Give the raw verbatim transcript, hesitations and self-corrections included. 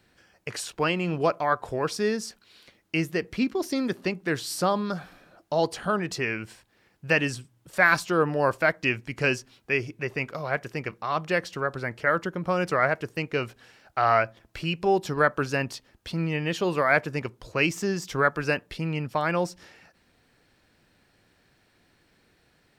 explaining what our course is, is that people seem to think there's some alternative that is faster or more effective because they they think, oh, I have to think of objects to represent character components, or I have to think of uh, people to represent Pinyin initials, or I have to think of places to represent Pinyin finals.